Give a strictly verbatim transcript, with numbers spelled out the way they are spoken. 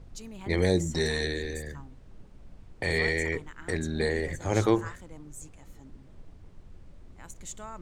Jimi Hendrix جماد zum آه Lieblingstraum. Er wollte آه eine Art ال هقول لك universelle اهو Sprache der Musik erfinden. Er ist gestorben.